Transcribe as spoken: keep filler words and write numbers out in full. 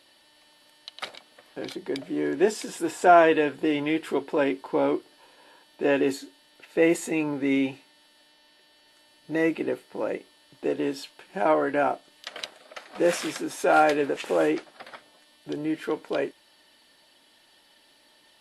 There's a good view. This is the side of the neutral plate quote that is facing the negative plate that is powered up. This is the side of the plate, the neutral plate.